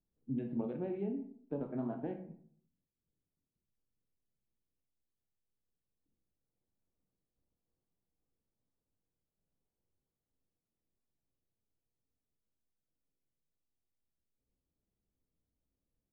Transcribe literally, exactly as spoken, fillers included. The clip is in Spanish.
desenvolverme bien, pero que no me afecte.